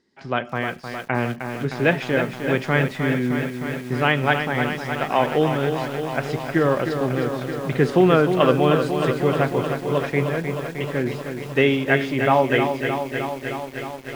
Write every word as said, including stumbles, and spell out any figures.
light clients, and with Celestia we're trying to design light clients that are almost as secure as full nodes, because full nodes are the most secure type of blockchain node because they actually validate